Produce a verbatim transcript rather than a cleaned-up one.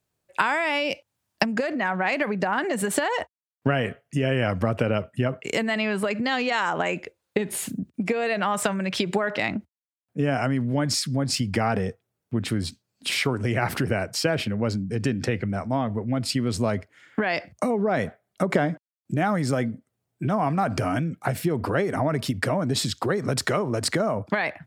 all right, I'm good now, right? Are we done? Is this it? Right. Yeah. Yeah. I brought that up. Yep. And then he was like, no, yeah, like it's good. And also I'm going to keep working. Yeah. I mean, once, once he got it, which was shortly after that session, it wasn't, it didn't take him that long, but once he was like, right. Oh, right. Okay. Now he's like, no, I'm not done. I feel great. I want to keep going. This is great. Let's go. Let's go. Right.